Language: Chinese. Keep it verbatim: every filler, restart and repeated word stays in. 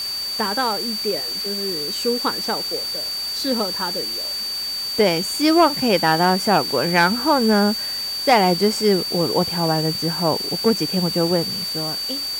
达到一点就是舒缓效果的适合它的油。对，希望可以达到效果。然后呢再来就是我我调完了之后，我过几天我就问你说，诶，